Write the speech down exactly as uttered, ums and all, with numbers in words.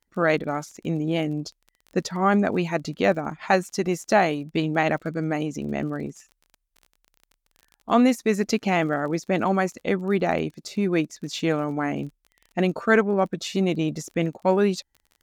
separated us in the end, the time that we had together has to this day been made up of amazing memories. On this visit to Canberra, we spent almost every day for two weeks with Sheila and Wayne, an incredible opportunity to spend quality time